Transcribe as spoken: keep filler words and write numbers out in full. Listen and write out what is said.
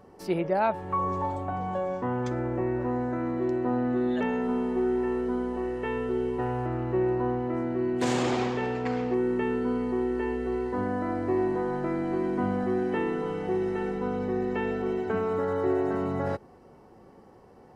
استهداف